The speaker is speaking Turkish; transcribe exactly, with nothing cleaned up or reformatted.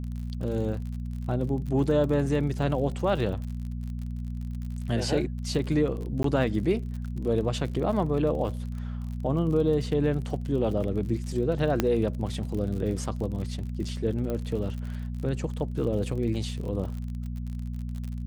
Ee, hani bu buğdaya benzeyen bir tane ot var ya. Yani şey, şekli buğday gibi, böyle başak gibi ama böyle ot. Onun böyle şeylerini topluyorlar da böyle biriktiriyorlar. Herhalde ev yapmak için kullanıyorlar, ev saklamak için. Girişlerini mi örtüyorlar? Böyle çok topluyorlar da, çok ilginç o da.